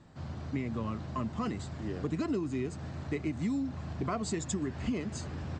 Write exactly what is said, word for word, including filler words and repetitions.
men go unpunished. Yeah. But the good news is that if you, the Bible says to repent